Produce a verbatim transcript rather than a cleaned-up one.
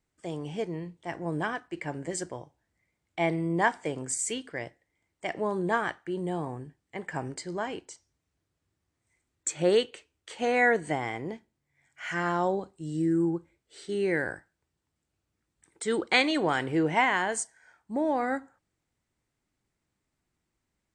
Nothing hidden that will not become visible, and nothing secret that will not be known and come to light. Take care, then, how you hear. To anyone who has more